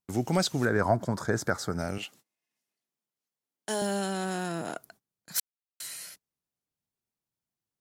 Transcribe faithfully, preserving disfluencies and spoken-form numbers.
Vous, comment est-ce que vous l'avez rencontré, ce personnage? Euh...